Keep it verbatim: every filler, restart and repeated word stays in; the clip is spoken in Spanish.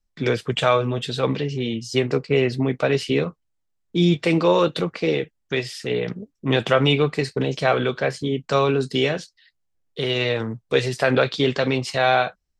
lo he escuchado en muchos hombres y siento que es muy parecido. Y tengo otro que, pues, eh, mi otro amigo que es con el que hablo casi todos los días, eh, pues estando aquí, él también se ha